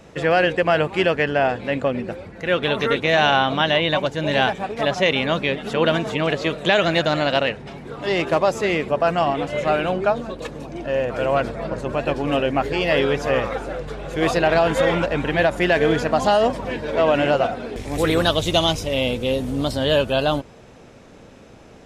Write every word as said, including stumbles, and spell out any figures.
Llevar el tema de los kilos, que es la, la incógnita. Creo que lo que te queda mal ahí es la cuestión de la, de la serie, ¿no? Que seguramente si no hubiera sido claro candidato a ganar la carrera. Sí, capaz sí, capaz no, no se sabe nunca. Eh, pero bueno, por supuesto que uno lo imagina y hubiese, si hubiese largado en, segunda, en primera fila que hubiese pasado. Pero bueno, ya está. Juli, una cosita más, eh, que más allá de lo que hablamos.